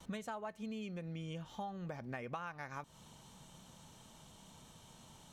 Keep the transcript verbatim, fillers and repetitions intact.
ไม่ทราบว่าที่นี่มันมีห้องแบบไหนบ้างอะครับ